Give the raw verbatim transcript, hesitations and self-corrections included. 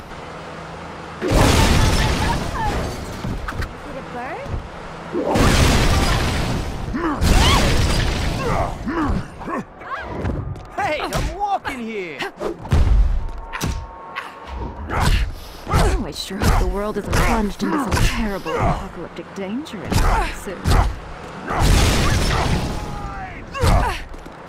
Did it burn? Hey, I'm walking here! Oh, I sure hope the world isn't plunged into some terrible apocalyptic danger anytime soon.